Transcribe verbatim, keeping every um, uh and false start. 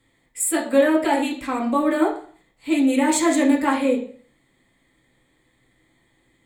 सगळं काही थांबवणं हे निराशाजनक आहे.